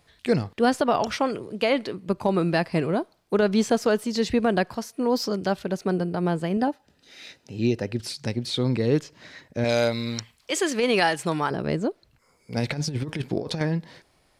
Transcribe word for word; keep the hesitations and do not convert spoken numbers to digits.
Genau. Du hast aber auch schon Geld bekommen im Berghain, oder? Oder wie ist das so als D J? Spielt man da kostenlos dafür, dass man dann da mal sein darf? Nee, da gibt's, da gibt's schon Geld. Ähm, ist es weniger als normalerweise? Na, ich kann es nicht wirklich beurteilen.